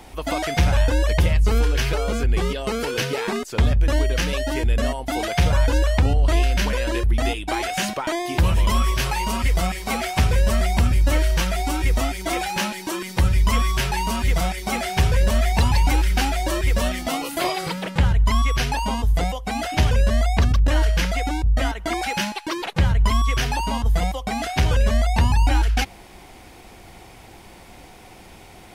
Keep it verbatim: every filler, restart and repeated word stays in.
The fucking pack. The cats are full of cars and a yard full of yachts. A leopard with a mink and an arm full of clocks. All hand wound every day by a spot. Get money, money, money, money, money, money, money, money, money, money, get money, get money, money, money, money, money, get money, get money, get money, motherfucker. Gotta get my motherfucking money. Gotta get, gotta get, gotta get my motherfucking money. Gotta get.